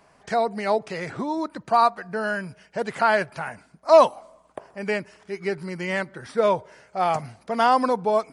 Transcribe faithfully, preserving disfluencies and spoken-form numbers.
Told me, okay, who the prophet during Hezekiah's time? Oh, and then it gives me the answer. So, um, phenomenal book.